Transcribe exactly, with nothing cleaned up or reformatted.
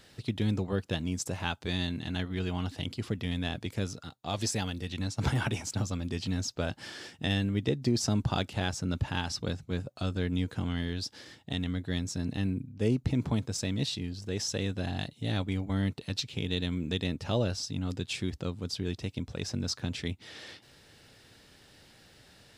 Like you're doing the work that needs to happen. And I really want to thank you for doing that because uh, obviously I'm Indigenous. My audience knows I'm Indigenous, but, and we did do some podcasts in the past with, with other newcomers and immigrants, and, and they pinpoint the same issues. They say that, yeah, we weren't educated and they didn't tell us, you know, the truth of what's really taking place in this country.